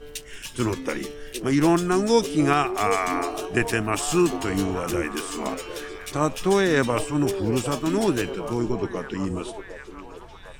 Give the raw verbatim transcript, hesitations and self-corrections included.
募ったり、まあ、いろんな動きが出てますという話題ですわ。例えばそのふるさと納税ってどういうことかと言いますと、